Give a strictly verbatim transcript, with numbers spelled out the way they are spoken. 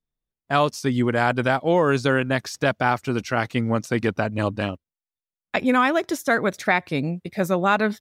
else that you would add to that? Or is there a next step after the tracking once they get that nailed down? You know, I like to start with tracking because a lot of